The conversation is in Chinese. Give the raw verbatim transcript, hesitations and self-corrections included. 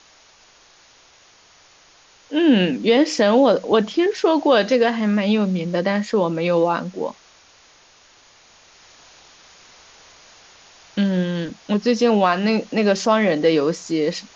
嗯，原神我我听说过这个还蛮有名的，但是我没有玩过。嗯，我最近玩那那个双人的游戏是